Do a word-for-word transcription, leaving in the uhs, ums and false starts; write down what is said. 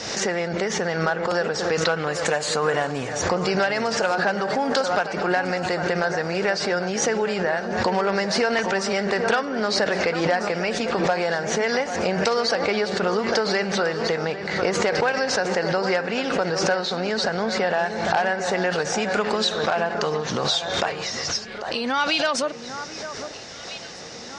excedentes en el marco de respeto a nuestras soberanías. Continuaremos trabajando juntos, particularmente en temas de migración y seguridad. Como lo menciona el presidente Trump, no se requerirá que México pague aranceles en todos aquellos productos dentro del TEMEC. Este acuerdo es hasta el dos de abril, cuando Estados Unidos anunciará aranceles recíprocos para todos los países. Y no ha habido sorpresa.